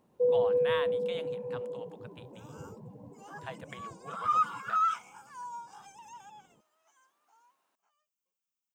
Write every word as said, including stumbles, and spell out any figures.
ก่อนหน้านี้ก็ยังเห็นทำตัวปกติดีใครจะไปรู้หรอว่าเขาคิดแบบ